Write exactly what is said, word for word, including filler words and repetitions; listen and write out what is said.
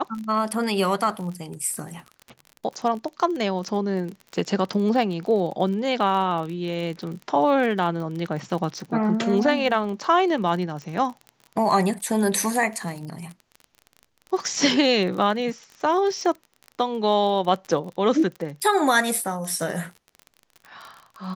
아, 저는 여자 동생 있어요. 어, 저랑 똑같네요. 저는 이제 제가 동생이고 언니가 위에 좀 터울 나는 언니가 있어가지고 그럼 음. 동생이랑 차이는 많이 나세요? 어, 아니요. 저는 두 살 차이 나요. 혹시 많이 싸우셨던 거 맞죠? 어렸을 때. 엄청 많이 싸웠어요.